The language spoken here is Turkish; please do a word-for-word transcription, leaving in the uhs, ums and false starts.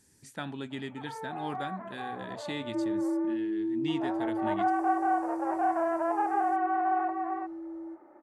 İstanbul'a gelebilirsen oradan e, şeye geçeriz. E, Niğde tarafına geçeriz.